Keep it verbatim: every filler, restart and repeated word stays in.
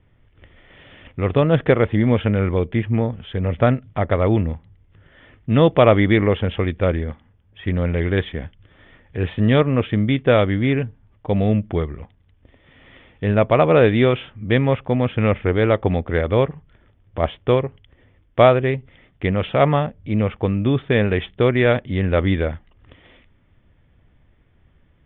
Los dones que recibimos en el bautismo se nos dan a cada uno, no para vivirlos en solitario, sino en la Iglesia. El Señor nos invita a vivir como un pueblo. En la palabra de Dios vemos cómo se nos revela como Creador, Pastor, Padre, que nos ama y nos conduce en la historia y en la vida,